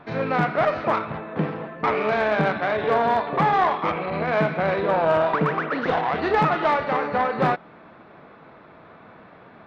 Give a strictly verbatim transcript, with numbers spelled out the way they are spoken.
是那个酸，哎还有哎还有，呀呀呀呀呀呀！